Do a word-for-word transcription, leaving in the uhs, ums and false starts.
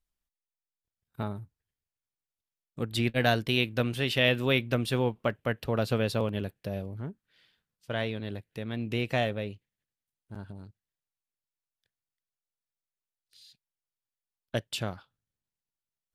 हाँ, और जीरा डालती है एकदम से, शायद वो एकदम से वो पट पट थोड़ा सा वैसा होने लगता है वो, हाँ, फ्राई होने लगते हैं, मैंने देखा है भाई। हाँ हाँ। अच्छा।